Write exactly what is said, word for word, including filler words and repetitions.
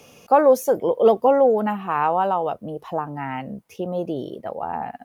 ก็รู้สึก ร เราก็รู้นะคะว่าเราแบบมีพลังงานที่ไม่ดี แต่ว่า